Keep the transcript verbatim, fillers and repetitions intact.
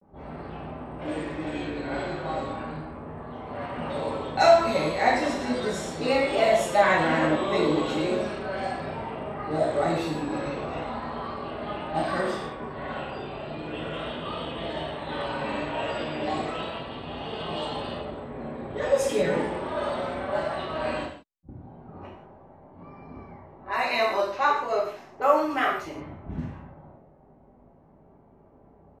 Okay, I just did the Spirit Air Skyline thing with you. What, why should you do it? At first? That was scary. I am on top of Stone Mountain.